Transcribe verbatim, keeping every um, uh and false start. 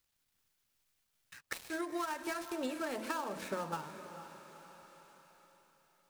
吃过啊，江西米粉也太好吃了吧！